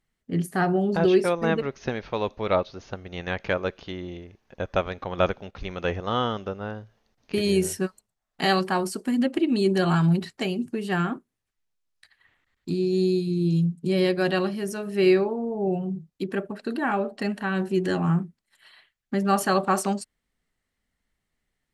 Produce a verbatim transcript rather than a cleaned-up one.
Eles estavam os Acho que dois eu cuidando. lembro que você me falou por alto dessa menina. É aquela que estava incomodada com o clima da Irlanda, né? Queria. Isso. Ela estava super deprimida lá há muito tempo já. E, e aí agora ela resolveu ir para Portugal, tentar a vida lá. Mas nossa, ela passou uns